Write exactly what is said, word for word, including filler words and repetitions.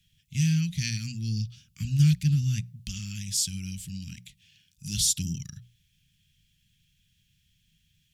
yeah, okay, I'm, well, I'm not going to, like, buy soda from, like, the store.